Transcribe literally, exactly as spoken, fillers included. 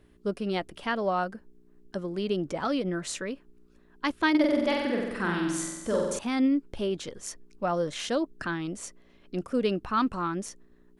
Looking at the catalog of a leading dahlia nursery, I find that the decorative kinds fill ten pages, while the show kinds, including pompons,